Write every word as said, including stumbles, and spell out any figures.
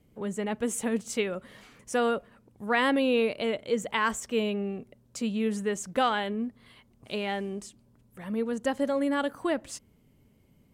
was in episode two. So Rami is asking to use this gun, and Rami was definitely not equipped.